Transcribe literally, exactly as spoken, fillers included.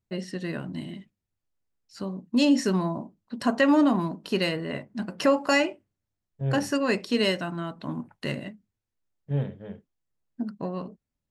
するよね。そう。ニースも、建物も綺麗で、なんか教会がすごい綺麗だなと思って、うんうん。なんかこう、